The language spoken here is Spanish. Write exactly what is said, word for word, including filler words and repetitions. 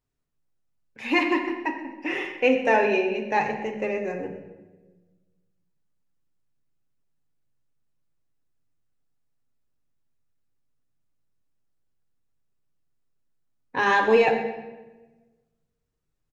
Está bien, está, está interesante. Ah, voy a,